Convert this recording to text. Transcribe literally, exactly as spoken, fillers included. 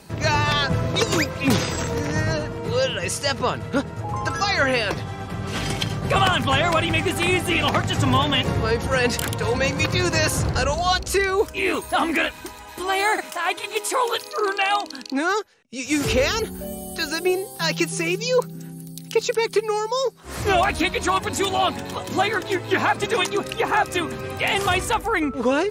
Ah! What did I step on? Huh? The fire hand! Come on, Blair, why do you make this easy? It'll hurt just a moment. My friend, don't make me do this. I don't want to. Ew, I'm gonna... Blair, I can control it for now. Huh? You, you can? Does that mean I can save you? Get you back to normal? No, I can't control it for too long. Blair, you, you have to do it. You, you have to. End my suffering. What?